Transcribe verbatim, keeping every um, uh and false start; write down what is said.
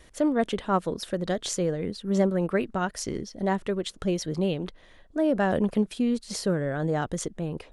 Some wretched hovels for the Dutch sailors, resembling great boxes, and after which the place was named, lay about in confused disorder on the opposite bank.